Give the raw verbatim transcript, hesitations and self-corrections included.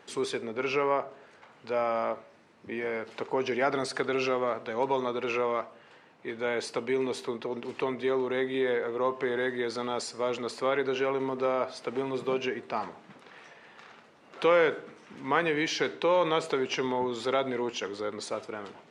susjedna država, da je također jadranska država, da je obalna država i da je stabilnost u tom, u tom dijelu regije, Europe i regije za nas važna stvar i da želimo da stabilnost dođe i tamo. To je manje više to, nastavit ćemo uz radni ručak za jedno sat vremena.